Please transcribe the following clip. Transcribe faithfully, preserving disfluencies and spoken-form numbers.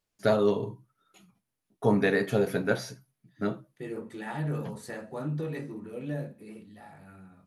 Estado con derecho a defenderse, ¿no? Pero claro, o sea, ¿cuánto les duró la, eh, la